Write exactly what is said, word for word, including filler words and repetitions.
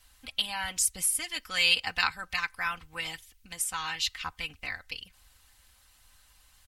and specifically about her background with massage cupping therapy.